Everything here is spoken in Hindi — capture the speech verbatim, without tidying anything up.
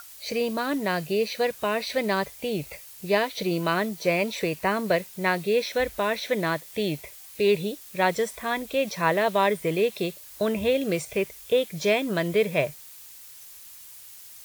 श्रीमान नागेश्वर पार्श्वनाथ तीर्थ या श्रीमान जैन श्वेतांबर नागेश्वर पार्श्वनाथ तीर्थ, पेढ़ी, राजस्थान के झालावाड़ जिले के उन्हेल में स्थित एक जैन मंदिर है।